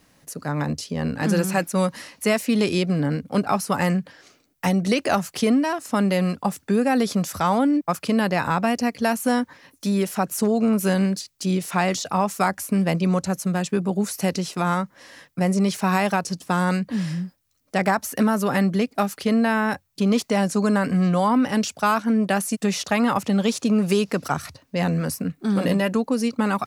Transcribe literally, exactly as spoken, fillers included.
zu garantieren. Also das hat so sehr viele Ebenen und auch so ein, ein Blick auf Kinder von den oft bürgerlichen Frauen, auf Kinder der Arbeiterklasse, die verzogen sind, die falsch aufwachsen, wenn die Mutter zum Beispiel berufstätig war, wenn sie nicht verheiratet waren. Mhm. Da gab es immer so einen Blick auf Kinder, die nicht der sogenannten Norm entsprachen, dass sie durch Strenge auf den richtigen Weg gebracht werden müssen. Mhm. Und in der Doku sieht man auch